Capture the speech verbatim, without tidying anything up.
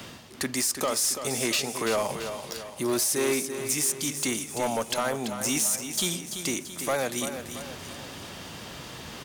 to discuss in Haitian Creole. You will say discuter one more time, discuter. Finally,